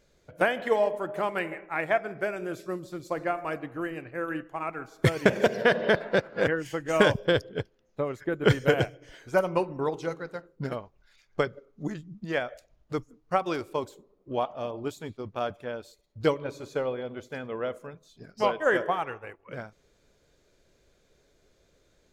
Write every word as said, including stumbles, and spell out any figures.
Thank you all for coming. I haven't been in this room since I got my degree in Harry Potter studies years ago. So it's good to be back. Is that a Milton Berle joke right there? No. But we, yeah, the probably the folks uh, listening to the podcast don't necessarily understand the reference. Yes. Well, but, Harry uh, Potter, they would. Yeah.